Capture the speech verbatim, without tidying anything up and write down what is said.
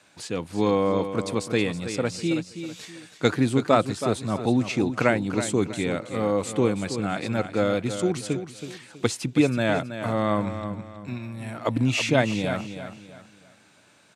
в, в противостоянии с Россией. Как результат, естественно, получил крайне высокие э, стоимость на энергоресурсы, постепенное э, обнищание